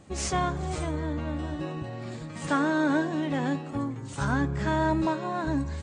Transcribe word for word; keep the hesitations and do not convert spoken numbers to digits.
सारा साराको आँखामा